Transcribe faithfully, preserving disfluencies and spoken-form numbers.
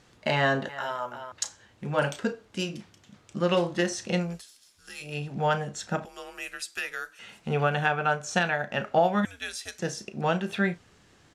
And um, you want to put the little disc in the one that's a couple millimeters bigger, and you want to have it on center. And all we're going to do is hit this one to three